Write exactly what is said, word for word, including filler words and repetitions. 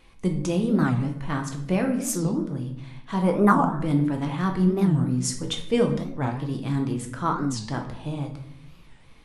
The day might have passed very slowly had it not been for the happy memories which filled Raggedy Andy's cotton-stuffed head.